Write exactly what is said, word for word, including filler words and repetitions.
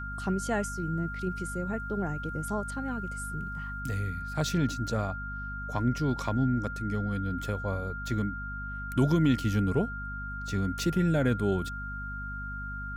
감시할 수 있는 그린피스의 활동을 알게 돼서 참여하게 됐습니다. 네, 사실 진짜 광주 가뭄 같은 경우에는 제가 지금 녹음일 기준으로 지금 칠 일 날에도